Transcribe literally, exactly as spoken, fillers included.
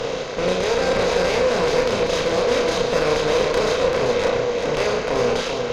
Millora referent als equips mòbils per als vehicles de cua. deu punts.